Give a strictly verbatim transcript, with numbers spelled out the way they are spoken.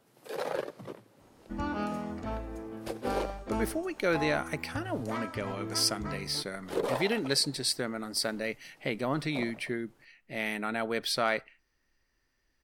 But before we go there, I kind of want to go over Sunday's sermon. If you didn't listen to sermon on Sunday, hey, go onto YouTube and on our website,